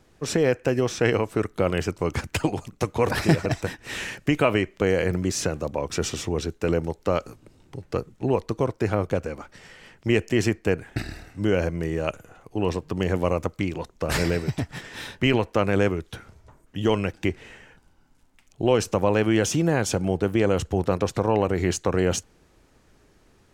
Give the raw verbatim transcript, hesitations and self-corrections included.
No se, että jos ei ole fyrkkaa, niin sit voi käyttää luottokorttia. Että pikavippejä en missään tapauksessa suosittele, mutta, mutta luottokorttihan on kätevä. Miettii sitten myöhemmin ja ulosottomiehen varalta piilottaa ne levyt. Piilottaa ne levyt jonnekin. Loistava levy ja sinänsä muuten vielä, jos puhutaan tuosta rollarihistoriasta,